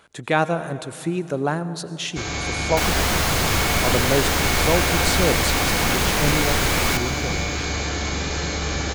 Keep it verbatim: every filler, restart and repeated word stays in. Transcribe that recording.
to gather and to feed the lambs and sheep of the flock of God are the most exalted services which anyone can do.